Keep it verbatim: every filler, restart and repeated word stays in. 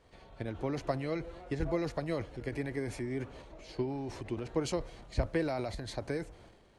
en el pueblo español, y es el pueblo español el que tiene que decidir su futuro. Es por eso que se apela a la sensatez